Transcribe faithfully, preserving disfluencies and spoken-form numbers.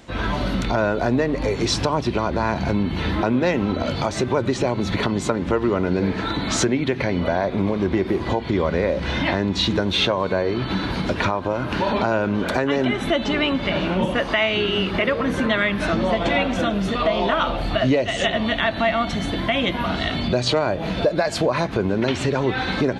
Uh, and then it started like that, and and then I said, well, this album's becoming something for everyone. And then Sunita came back and wanted to be a bit poppy on it, and she done Sade, a cover. Um, and then I guess they're doing things that they they don't want to sing their own songs. They're doing songs that they love, but yes, that, and by artists that they admire. That's right. That, that's what happened. And they said, oh, you know,